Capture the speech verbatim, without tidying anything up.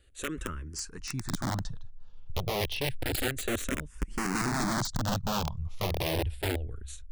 Sometimes a chief is wanted, but while a chief presents himself, he really wants to make wrong for devoted followers.